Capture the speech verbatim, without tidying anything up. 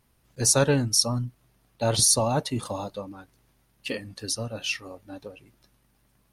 پسر انسان در ساعتی خواهد آمد که انتظارش را ندارید.